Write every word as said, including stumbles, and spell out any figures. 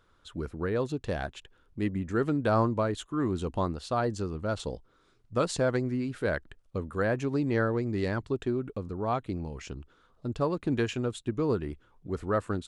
with rails attached may be driven down by screws upon the sides of the vessel, thus having the effect of gradually narrowing the amplitude of the rocking motion until a condition of stability with reference